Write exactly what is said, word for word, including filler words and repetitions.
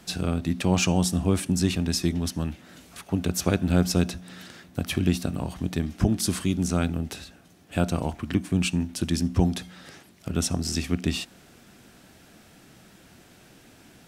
Die Torchancen häuften sich und deswegen muss man aufgrund der zweiten Halbzeit natürlich dann auch mit dem Punkt zufrieden sein und Hertha auch beglückwünschen zu diesem Punkt. Weil das haben sie sich wirklich